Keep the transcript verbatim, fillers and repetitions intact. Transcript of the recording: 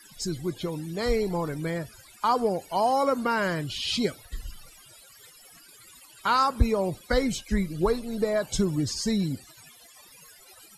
boxes with your name on it, man. I want all of mine shipped. I'll be on Faith Street waiting there to receive.